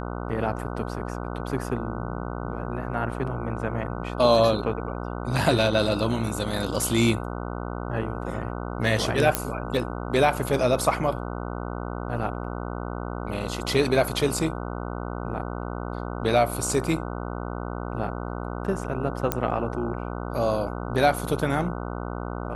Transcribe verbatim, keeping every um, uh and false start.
بيلعب في التوب ستة، التوب ستة اللي احنا عارفينهم من زمان، مش التوب ستة اه بتوع دلوقتي. لا لا لا لا، ده هم من زمان الاصليين. ايوه تمام. ماشي، بيلعب وعايز وعايز في بيلعب في فرقه لابس احمر. آه، لا. ماشي، تشيل... بيلعب في تشيلسي. لا. بيلعب في السيتي. لا. تسأل لابس ازرق على طول. اه بيلعب في توتنهام.